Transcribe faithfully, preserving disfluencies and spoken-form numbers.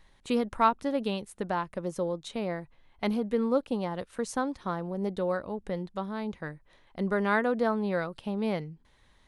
She had propped it against the back of his old chair, and had been looking at it for some time when the door opened behind her, and Bernardo del Nero came in.